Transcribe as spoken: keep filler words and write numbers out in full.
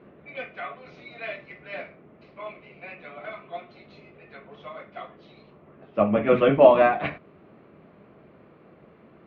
呢個走私咧業咧，當年咧就香港之前咧就冇所謂走私，就唔係叫水貨嘅。